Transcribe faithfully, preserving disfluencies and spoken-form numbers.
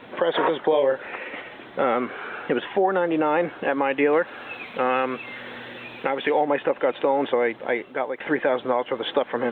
press with this blower. Um, it was four ninety-nine at my dealer. Um, obviously all my stuff got stolen, so I, I got like three thousand dollars worth of stuff from him.